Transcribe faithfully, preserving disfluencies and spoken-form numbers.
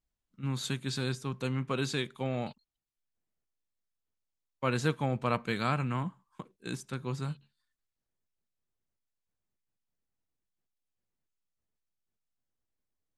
No sé qué sea esto. También parece como, parece como para pegar, ¿no? Esta cosa.